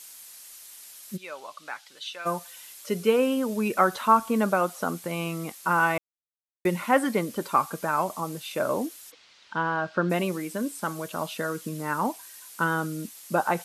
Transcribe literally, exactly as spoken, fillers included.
Yo, welcome back to the show. Today we are talking about something I've been hesitant to talk about on the show uh, for many reasons, some which I'll share with you now. Um, but I